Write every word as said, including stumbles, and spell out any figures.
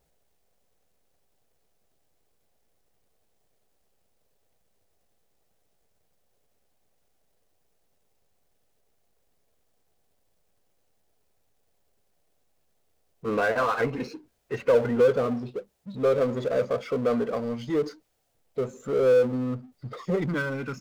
Naja, eigentlich, ich glaube, die Leute haben sich, die Leute haben sich einfach schon damit arrangiert, dass, ähm, keine, dass